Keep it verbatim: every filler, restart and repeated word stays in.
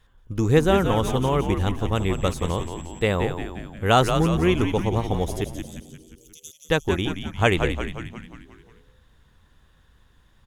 দুহেজাৰ ন চনৰ বিধানসভা নিৰ্বাচনত তেওঁ ৰাজমুন্দ্ৰী লোকসভা সমষ্টিত কৰি হাৰিলে।